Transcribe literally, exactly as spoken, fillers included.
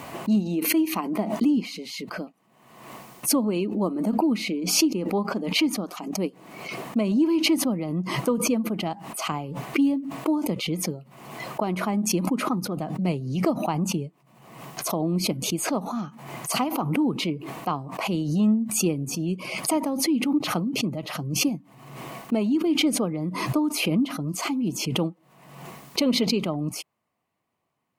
意义非凡的历史时刻。作为我们的故事系列播客的制作团队，每一位制作人都肩负着采编播的职责，贯穿节目创作的每一个环节，从选题策划、采访录制到配音剪辑，再到最终成品的呈现，每一位制作人都全程参与其中。正是这种